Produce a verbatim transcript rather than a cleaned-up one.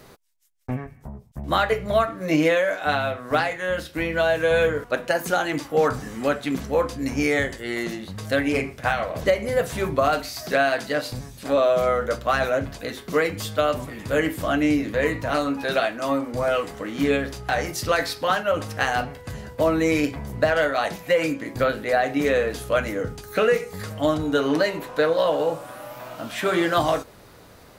Monty Morton here, a writer, screenwriter, but that's not important. What's important here is thirty-eight Parallel. They need a few bucks uh, just for the pilot. It's great stuff. He's very funny. He's very talented. I know him well for years. Uh, it's like Spinal Tap, only better, I think, because the idea is funnier. Click on the link below. I'm sure you know how